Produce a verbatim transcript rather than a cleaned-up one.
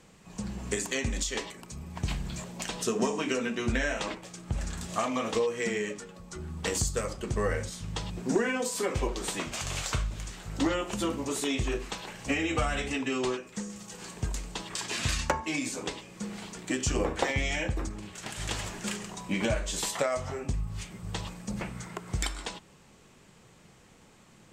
is in the chicken. So what we're gonna do now, I'm gonna go ahead and stuff the breast. Real simple procedure. Real simple procedure. Anybody can do it easily. Get you a pan. You got your stuffing.